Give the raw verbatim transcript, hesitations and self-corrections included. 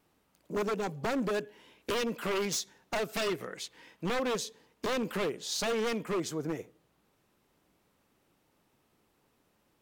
with an abundant increase of favors. Notice increase. Say increase with me.